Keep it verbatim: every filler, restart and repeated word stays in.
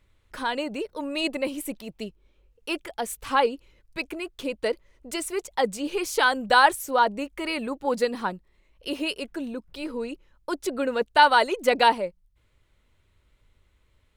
ਖਾਣੇ ਦੀ ਉਮੀਦ ਨਹੀਂ ਸੀ ਕੀਤੀ, ਇੱਕ ਅਸਥਾਈ ਪਿਕਨਿਕ ਖੇਤਰ ਜਿਸ ਵਿੱਚ ਅਜਿਹੇ ਸ਼ਾਨਦਾਰ ਸੁਆਦੀ ਘਰੇਲੂ ਭੋਜਨ ਹਨ! ਇਹ ਇੱਕ ਲੁਕੀ ਹੋਈ ਉੱਚ ਗੁਣਵੱਤਾ ਵਾਲੀ ਜਗ੍ਹਾ ਹੈ।